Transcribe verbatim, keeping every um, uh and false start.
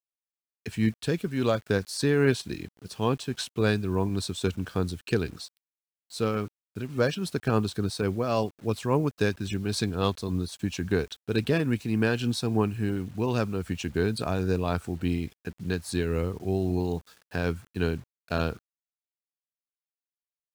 if you take a view like that seriously, it's hard to explain the wrongness of certain kinds of killings. So the deprivationist account is going to say, well, what's wrong with that is you're missing out on this future good. But again, we can imagine someone who will have no future goods. Either their life will be at net zero, or will have, you know, uh,